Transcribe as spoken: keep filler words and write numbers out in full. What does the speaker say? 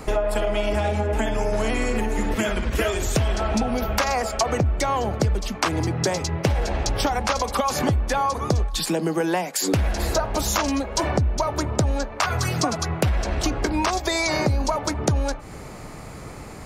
Tell me how you plan to win if you plan to play. Moving fast, already gone, yeah, but you bringing me back. Try to double cross me, dog, just let me relax. Stop assuming what we doing.